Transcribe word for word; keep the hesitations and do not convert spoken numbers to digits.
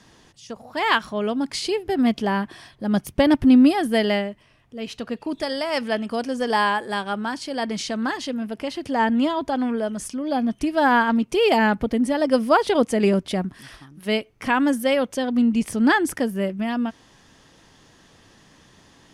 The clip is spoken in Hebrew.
שוכח או לא מקשיב באמת למצפן הפנימי הזה, להשתוקקות הלב, אני קוראת לזה לרמה של הנשמה שמבקשת להניע אותנו למסלול הנתיב האמיתי, הפוטנציאל הגבוה שרוצה להיות שם. וכמה זה יוצר מין דיסוננס כזה,